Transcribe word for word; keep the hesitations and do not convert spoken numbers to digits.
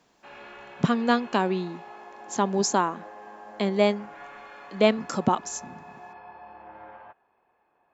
Panang Curry, Samosa and Lamb, Lamb Kebabs